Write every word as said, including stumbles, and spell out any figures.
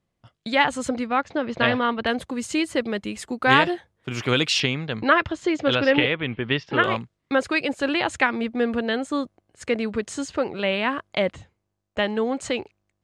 Ja, altså som de voksne, og vi snakker ja. meget om, hvordan skulle vi sige til dem, at de ikke skulle gøre ja, det. For du skal jo heller ikke shame dem. Nej, præcis. Man Eller skulle skabe nemlig... en bevidsthed Nej, om. Man skulle ikke installere skam i dem, men på den anden side skal de jo på et tidspunkt lære, at der er nogle ting,